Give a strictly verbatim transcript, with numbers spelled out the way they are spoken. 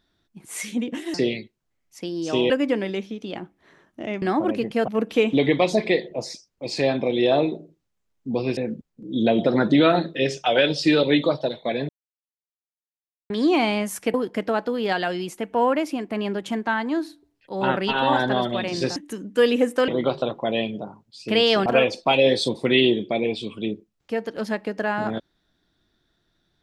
¿En serio? Sí, Sí, sí, creo que yo no elegiría. Eh, no, para porque que... ¿qué? ¿Por qué? Lo que pasa es que, o, s- o sea, en realidad, vos decís, la alternativa es haber sido rico hasta los cuarenta. A mí es que, tu- que toda tu vida la viviste pobre, sin- teniendo ochenta años, o Ah, rico ah, hasta los no, no, cuarenta. entonces Tú, tú eliges todo. rico hasta los cuarenta. Sí, sí. Creo. Pare, Otro- de- pare de sufrir, pare de sufrir. ¿Qué otra, o sea, qué otra?